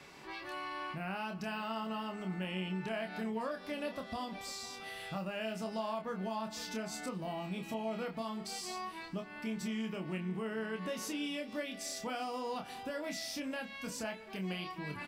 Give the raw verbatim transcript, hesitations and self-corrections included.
Now down on the main deck and working at the pumps, there's a larboard watch just a longing for their bunks. Looking to the windward, they see a great swell. They're wishing that the second mate would